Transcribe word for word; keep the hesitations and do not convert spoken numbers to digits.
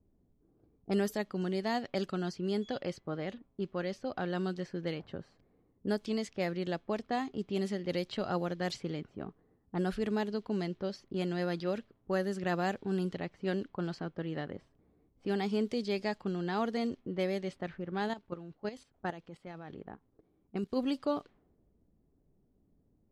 En nuestra comunidad, el conocimiento es poder, y por eso hablamos de sus derechos. No tienes que abrir la puerta y tienes el derecho a guardar silencio, a no firmar documentos, y en Nueva York puedes grabar una interacción con las autoridades. Si un agente llega con una orden, debe de estar firmada por un juez para que sea válida. En público,